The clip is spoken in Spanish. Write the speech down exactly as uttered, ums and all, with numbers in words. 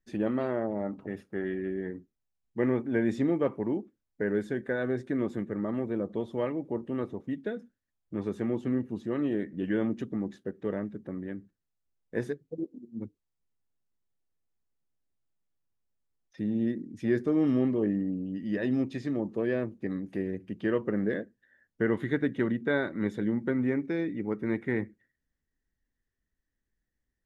Se llama, este, bueno, le decimos Vaporub, pero ese cada vez que nos enfermamos de la tos o algo, corto unas hojitas, nos hacemos una infusión y, y ayuda mucho como expectorante también. Ese, sí, sí, es todo un mundo y, y hay muchísimo todavía que, que, que quiero aprender, pero fíjate que ahorita me salió un pendiente y voy a tener que